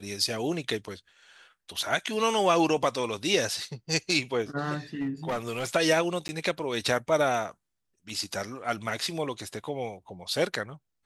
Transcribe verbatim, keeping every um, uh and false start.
experiencia única y pues tú sabes que uno no va a Europa todos los días y pues Ah, sí, sí. cuando uno está allá uno tiene que aprovechar para visitar al máximo lo que esté como, como cerca, ¿no?